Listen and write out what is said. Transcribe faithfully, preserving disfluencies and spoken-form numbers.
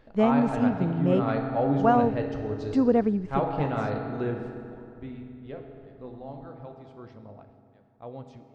Then I, this and evening, I think you make, and I always well, want to head towards it. Do whatever you think. How can best. I live, be, yep, the longer, healthiest version of my life? I want to